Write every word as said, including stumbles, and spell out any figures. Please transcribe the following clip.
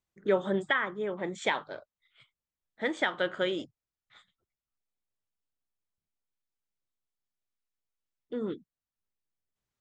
有很大也有很小的，很小的可以，嗯，